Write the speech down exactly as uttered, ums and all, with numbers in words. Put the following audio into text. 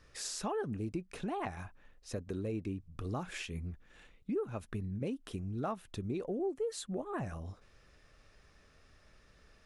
"Solemnly declare," said the lady, blushing, "you have been making love to me all this while."